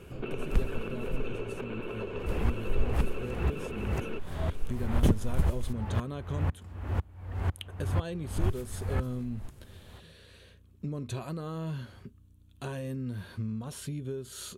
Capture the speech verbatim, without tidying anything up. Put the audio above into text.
wie der Name sagt, aus Montana kommt. Es war eigentlich so, dass ähm, Montana ein massives